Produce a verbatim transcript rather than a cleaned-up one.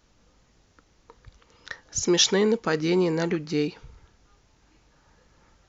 смешные нападения на людей